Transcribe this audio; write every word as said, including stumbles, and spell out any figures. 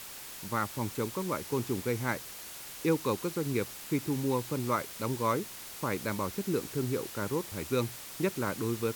và phòng chống các loại côn trùng gây hại. Yêu cầu các doanh nghiệp khi thu mua phân loại, đóng gói phải đảm bảo chất lượng thương hiệu cà rốt Hải Dương, nhất là đối với